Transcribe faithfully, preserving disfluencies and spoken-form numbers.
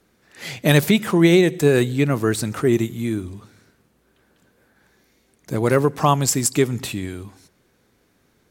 And if he created the universe and created you, that whatever promise he's given to you,